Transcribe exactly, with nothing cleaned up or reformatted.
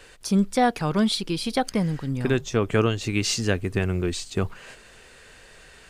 진짜 결혼식이 시작되는군요. 그렇죠. 결혼식이 시작이 되는 것이죠.